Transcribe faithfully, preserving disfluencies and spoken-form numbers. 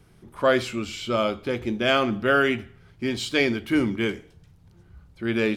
Christ was uh, taken down and buried. He didn't stay in the tomb, did he? Three days